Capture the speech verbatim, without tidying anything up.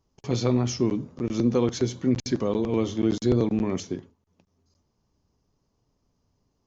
La façana sud presenta l'accés principal a l'església del monestir.